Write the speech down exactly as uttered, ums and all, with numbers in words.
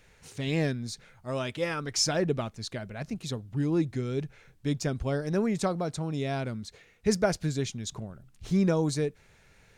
fans are like, yeah, I'm excited about this guy, but I think he's a really good Big Ten player. And then when you talk about Tony Adams, his best position is corner. He knows it.